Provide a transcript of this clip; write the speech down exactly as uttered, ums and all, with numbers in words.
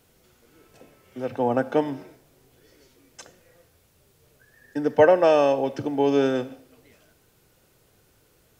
எல்லாருக்கும் வணக்கம். இந்த படம் நான் ஒத்துக்கும் போது